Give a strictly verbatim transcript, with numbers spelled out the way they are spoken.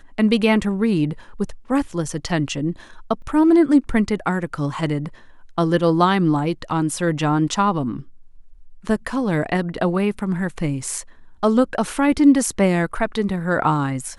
and began to read, with breathless attention, a prominently printed article headed, "A Little Limelight on Sir John Chobham." The color ebbed away from her face. A look of frightened despair crept into her eyes.